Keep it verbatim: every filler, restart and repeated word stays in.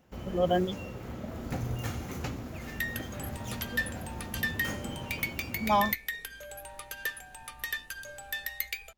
oder nicht? Na.